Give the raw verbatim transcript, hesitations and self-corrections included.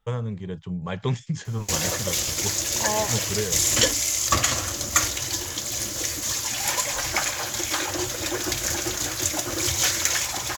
하는 길에 좀 말똥 냄새도 많이 나고 어. 뭐 그래요.